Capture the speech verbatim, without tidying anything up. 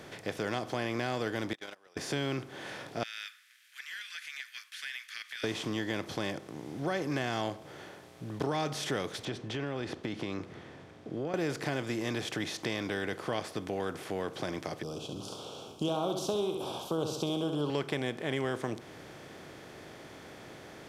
If they're not planing now, they're going to be doing it really soon. Uh, when you're looking at what planting population you're going to plant right now, broad strokes, just generally speaking, what is kind of the industry standard across the board for planting populations? Yeah, I would say for a standard, you're looking at anywhere from